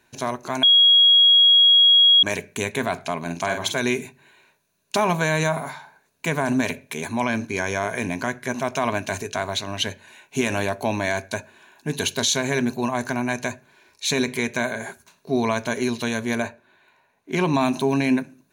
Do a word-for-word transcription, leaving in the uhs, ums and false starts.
alkaa merkkejä kevät-talven taivasta, eli talvea ja kevään merkkejä, molempia, ja ennen kaikkea tämä talven tähtitaivas on se hieno ja komea, että nyt jos tässä helmikuun aikana näitä selkeitä kuulaita iltoja vielä ilmaantuu, niin